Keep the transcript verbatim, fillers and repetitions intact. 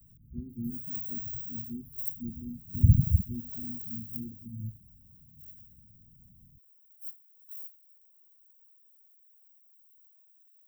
No relationship exists between Old Frisian and Old English.